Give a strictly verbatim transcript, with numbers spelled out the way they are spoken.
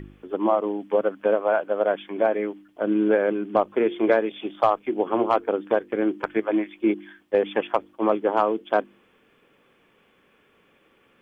زمار و بۆرە دەڤرا شنگاری و باکوورێ شنگاریشی سافی بۆ هەموو هاتە ڕزگارکردن تقریبا نزیکی شەش هەفت کۆمەلگەها و چار